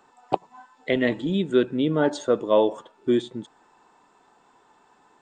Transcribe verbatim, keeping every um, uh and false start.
Energie wird niemals verbraucht, höchstens